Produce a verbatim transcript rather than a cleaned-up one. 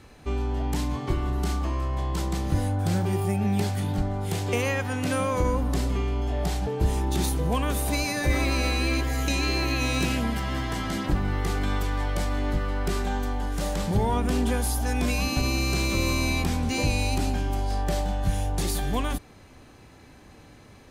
Everything you could ever know, just wanna feel real. More than just the need, just wanna